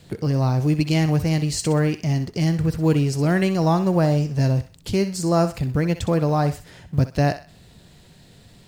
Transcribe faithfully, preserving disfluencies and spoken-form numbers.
Live. We began with Andy's story and end with Woody's, learning along the way that a kid's love can bring a toy to life, but that